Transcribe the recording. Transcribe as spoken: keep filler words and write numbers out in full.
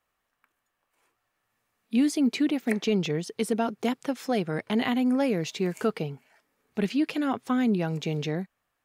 Using two different gingers is about depth of flavor and adding layers to your cooking. But if you cannot find young ginger,